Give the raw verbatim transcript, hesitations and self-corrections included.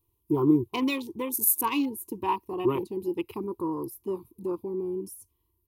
Yeah, I mean... And there's there's a science to back that up right. in terms of the chemicals, the the hormones